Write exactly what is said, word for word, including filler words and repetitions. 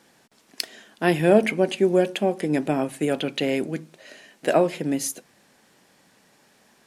I heard what you were talking about the other day with the alchemist.